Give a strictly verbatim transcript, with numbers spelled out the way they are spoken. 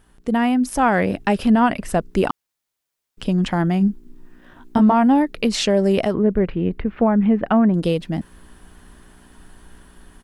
Then I am sorry, I cannot accept the honor, King Charming. A monarch is surely at liberty to form his own engagement.